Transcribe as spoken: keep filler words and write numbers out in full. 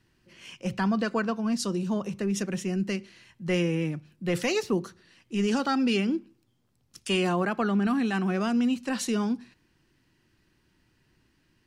Estamos de acuerdo con eso, dijo este vicepresidente de, de Facebook. Y dijo también que ahora, por lo menos en la nueva administración,